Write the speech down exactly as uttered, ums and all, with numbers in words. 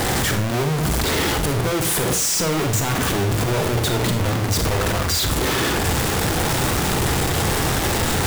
Trinium. They both fit so exactly for what we're talking about in this podcast.